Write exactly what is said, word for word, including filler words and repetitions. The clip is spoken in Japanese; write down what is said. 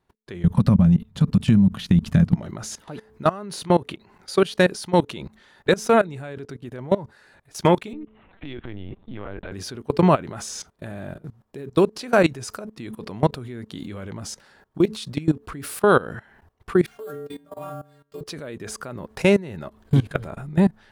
という言葉にちょっと注目していきたいと思います。はい、Non-smoking、そして smoking。レストランに入るときでも smoking っていうふうに言われたりすることもあります。えー、でどっちがいいですかっていうことも時々言われます。Which do you prefer?prefer っていうのはどっちがいいですかの丁寧な言い方ね。